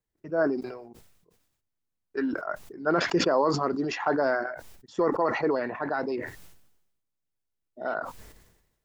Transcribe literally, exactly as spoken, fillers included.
كده، لانه ال- ان انا اختفي او اظهر دي مش حاجه، مش سوبر باور حلوه يعني، حاجه عاديه. آه،